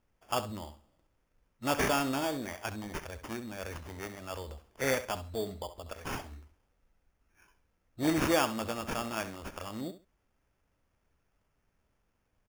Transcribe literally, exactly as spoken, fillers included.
одно. Национальное административное разделение народов. Это бомба под Россию. Нельзя многонациональную страну